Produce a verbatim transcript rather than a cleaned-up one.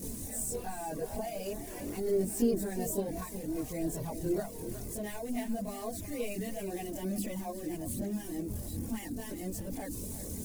uh, the clay, and then the seeds are in this little packet of nutrients that help them grow. So now we have the balls created, and we're going to demonstrate how we're going to sling them and plant them into the park.